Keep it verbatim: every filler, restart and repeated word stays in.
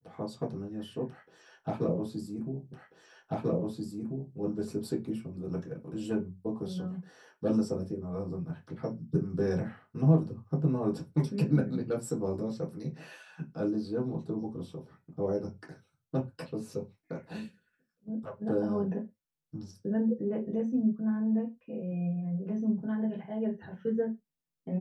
هصحى تمانية الصبح، هحلق راسي زيرو، هحلق راسي زيرو والبس لبس الجيش وانزل لك الجيم بكره الصبح. نعم. بقالنا سنتين على هذا النحو لحد امبارح النهارده لحد النهارده كان قال لي نفس الموضوع، شافني قال لي الجيم، قلت له بكره الصبح اوعدك بكره الصبح. طب لا هو ده لن- ل- لازم يكون عندك، آه، يعني لازم يكون عندك الحاجة اللي تحفزك ان